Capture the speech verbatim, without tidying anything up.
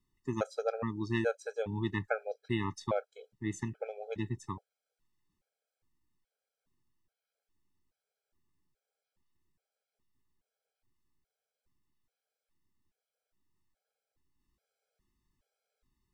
যাচ্ছে, তার মানে বুঝেই যাচ্ছে যে মুভি দেখার মধ্যেই আছো আর কি। রিসেন্ট কোনো মুভি দেখেছো?